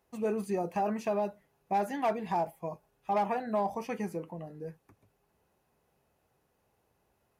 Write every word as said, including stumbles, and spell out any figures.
روز به روز زیادتر می شود و از این قبیل حرفها، خبرهای ناخوش و کسل کننده.